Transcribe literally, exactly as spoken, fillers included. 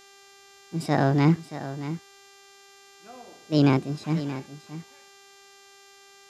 Nasa una, nasa una. Play natin siya, play natin siya.